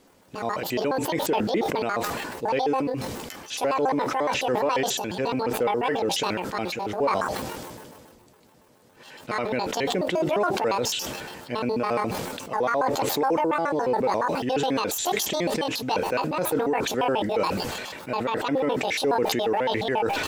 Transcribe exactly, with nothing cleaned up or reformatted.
Now, if you don't think they're deep enough, lay them, straddle them across your vise and hit them with a regular center punch as well. Now I'm going to take them to the drill press and uh, allow it to float around a little bit using a sixteenth inch bit. That method works very good. In fact, I'm going to show it to you right here